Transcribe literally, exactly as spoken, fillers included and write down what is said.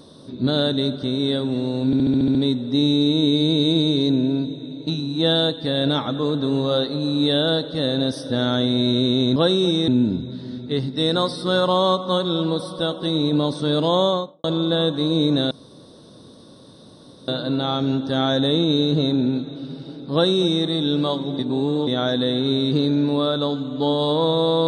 مالك يوم الدين إياك نعبد وإياك نستعين غير اهدنا الصراط المستقيم صراط الذين أنعمت عليهم غير المغضوب عليهم ولا الضالين.